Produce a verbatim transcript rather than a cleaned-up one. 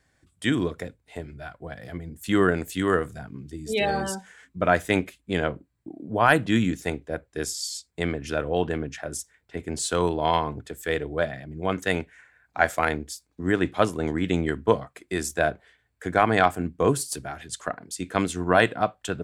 do look at him that way. I mean, fewer and fewer of them these yeah. days. But I think, you know, why do you think that this image, that old image, has taken so long to fade away? I mean, one thing I find really puzzling reading your book is that Kagame often boasts about his crimes. He comes right up to the